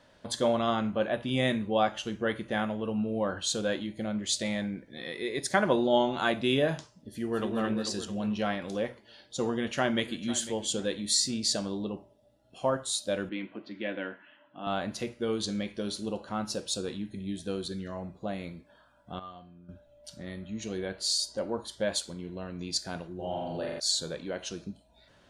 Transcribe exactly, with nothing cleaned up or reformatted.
what's going on, but at the end we'll actually break it down a little more so that you can understand. It's kind of a long idea if you were to learn this as one giant lick, so we're going to try and make it useful so that you see some of the little parts that are being put together, uh, and take those and make those little concepts so that you can use those in your own playing. Um, and usually that's that works best when you learn these kind of long licks so that you actually can